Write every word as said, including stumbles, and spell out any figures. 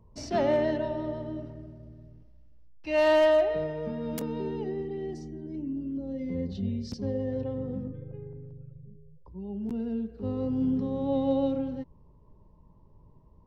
Será que eres linda y hechicera como el candor de